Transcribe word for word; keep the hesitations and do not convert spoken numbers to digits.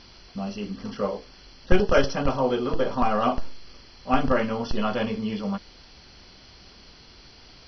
Nice even control. Fiddle players tend to hold it a little bit higher up. I'm very naughty and I don't even use all my